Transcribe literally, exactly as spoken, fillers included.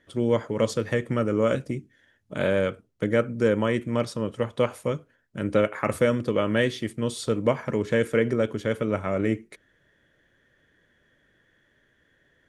مطروح وراس الحكمة دلوقتي. آه، بجد مية مرسى مطروح تحفة. انت حرفيا بتبقى ماشي في نص البحر وشايف رجلك وشايف اللي حواليك.